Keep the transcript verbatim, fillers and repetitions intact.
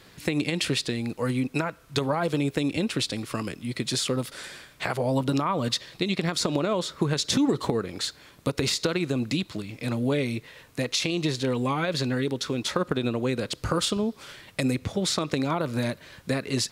thing interesting, or you not derive anything interesting from it. You could just sort of have all of the knowledge. Then you can have someone else who has two recordings, but they study them deeply in a way that changes their lives, and they're able to interpret it in a way that's personal, and they pull something out of that that is